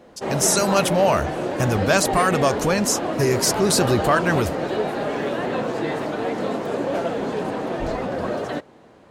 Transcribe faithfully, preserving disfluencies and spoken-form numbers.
and so much more. And the best part about Quince, they exclusively partner with